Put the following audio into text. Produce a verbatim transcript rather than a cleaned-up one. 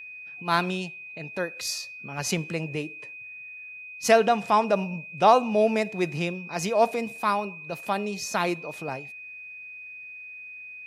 Mommy and Turks, mga simpleng date. Seldom found a dull moment with him as he often found the funny side of life.